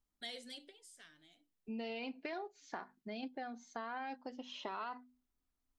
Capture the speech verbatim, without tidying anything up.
Mas nem pensar, né? Nem pensar, nem pensar, é coisa chata.